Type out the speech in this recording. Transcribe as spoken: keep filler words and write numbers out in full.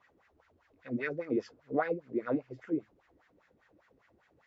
And the other is why we have a history.